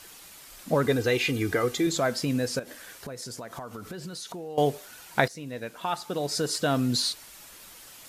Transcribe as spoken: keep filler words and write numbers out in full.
organization you go to. So I've seen this at places like Harvard Business School. I've seen it at hospital systems.